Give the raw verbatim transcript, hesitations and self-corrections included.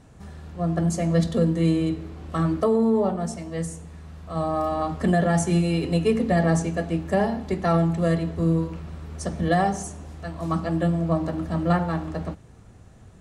Wonten sing wis do duwe mantu, ana sing wis uh, generasi niki generasi ketiga di tahun dua ribu sebelas teng omah kendeng wonten gamelan lan ketemu